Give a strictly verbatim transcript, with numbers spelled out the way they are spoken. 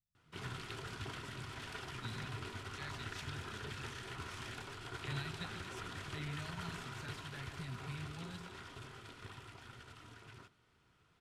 And I think, you know how successful that campaign was?